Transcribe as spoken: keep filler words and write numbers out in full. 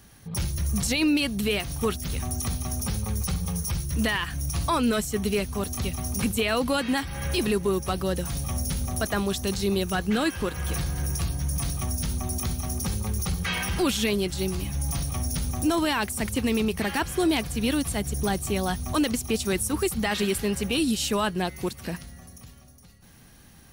Джимми две куртки. Да, он носит две куртки где угодно и в любую погоду. Потому что Джимми в одной куртке уже не Джимми. Новый Акс с активными микрокапсулами активируется от тепла тела. Он обеспечивает сухость, даже если на тебе еще одна куртка.